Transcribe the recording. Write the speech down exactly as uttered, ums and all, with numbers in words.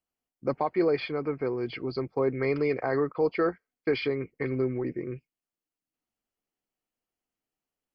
The population of the village was employed mainly in agriculture, fishing, and loom weaving.